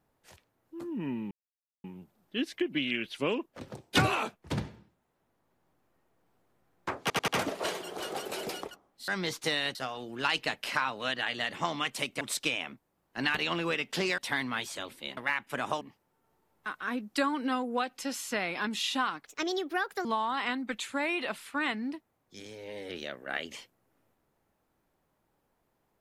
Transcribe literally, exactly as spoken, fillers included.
Hmm. This could be useful. Ah! Sir, mister, so like a coward, I let Homer take the scam. And now the only way to clear, turn myself in. A rap for the whole... I, I don't know what to say. I'm shocked. I mean, you broke the law and betrayed a friend. Yeah, you're right.